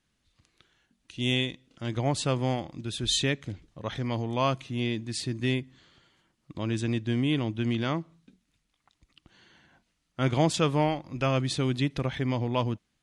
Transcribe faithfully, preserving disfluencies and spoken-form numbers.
qui est un grand savant de ce siècle, rahimahullah, qui est décédé dans les années deux mille, en deux mille un. Un grand savant d'Arabie Saoudite, rahimahullah.